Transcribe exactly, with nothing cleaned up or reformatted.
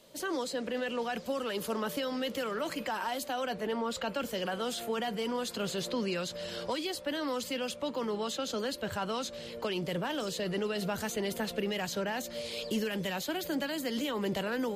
Empezamos en primer lugar por la información meteorológica. A esta hora tenemos catorce grados fuera de nuestros estudios. Hoy esperamos cielos poco nubosos o despejados, con intervalos de nubes bajas en estas primeras horas, y durante las horas centrales del día aumentará la nubosidad.